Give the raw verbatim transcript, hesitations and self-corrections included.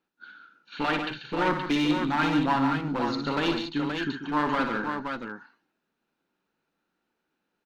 Flight four B nine one was delayed due to poor weather.